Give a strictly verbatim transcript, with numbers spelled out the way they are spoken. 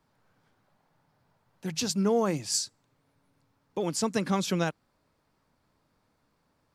They're just noise. But when something comes from that